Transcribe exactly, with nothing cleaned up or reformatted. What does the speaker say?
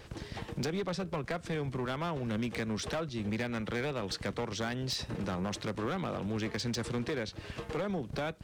Ens havia passat pel cap fer un programa una mica nostàlgic, mirant enrere dels catorze anys del nostre programa, del Música Sense Fronteres, però hem optat